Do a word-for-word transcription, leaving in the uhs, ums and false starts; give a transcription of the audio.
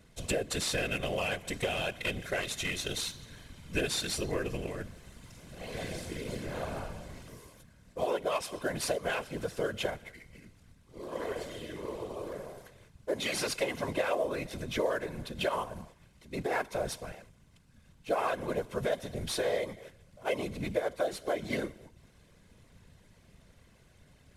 dead to sin and alive to God in Christ Jesus. This is the word of the Lord. The Holy Gospel according to Saint Matthew, the third chapter. And Jesus came from Galilee to the Jordan to John to be baptized by him. John would have prevented him, saying, I need to be baptized by you.